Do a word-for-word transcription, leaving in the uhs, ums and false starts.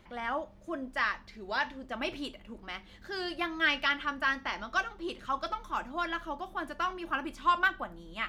แล้วคุณจะถือว่าถูกจะไม่ผิดถูกไหมคือยังไงการทำจานแตกมันก็ต้องผิดเขาก็ต้องขอโทษแล้วเขาก็ควรจะต้องมีความรับผิดชอบมากกว่านี้อ่ะ